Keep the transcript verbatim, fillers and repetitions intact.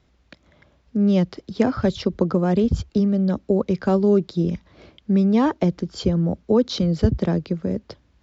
Нет, я хочу поговорить именно о экологии. Меня эта тема очень затрагивает.